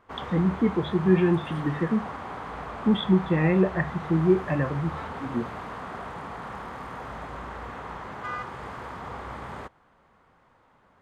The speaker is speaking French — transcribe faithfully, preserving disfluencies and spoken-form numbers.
Amitié pour ces deux jeunes fils de Féry pousse Michael à s'essayer à leur discipline.